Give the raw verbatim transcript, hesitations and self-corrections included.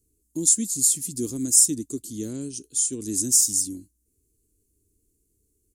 Ensuite, il suffit de ramasser les coquillages sur les incisions.